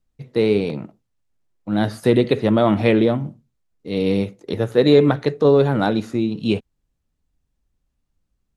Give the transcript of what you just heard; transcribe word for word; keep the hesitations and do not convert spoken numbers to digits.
este, una serie que se llama Evangelion. Eh, esa serie más que todo es análisis y